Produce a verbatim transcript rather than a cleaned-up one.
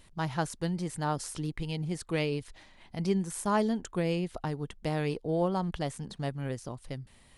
My husband is now sleeping in his grave, and in the silent grave I would bury all unpleasant memories of him.